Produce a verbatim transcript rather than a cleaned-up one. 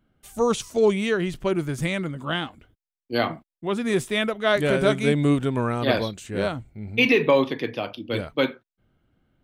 first full year he's played with his hand in the ground. Yeah. Wasn't he a stand-up guy at yeah, Kentucky? They moved him around yes. a bunch. Yeah. yeah. Mm-hmm. He did both at Kentucky, but yeah. but